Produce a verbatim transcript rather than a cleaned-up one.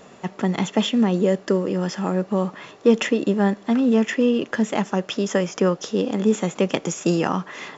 happen especially my year two it was horrible year three even I mean year three cause F Y P so it's still okay at least I still get to see y'all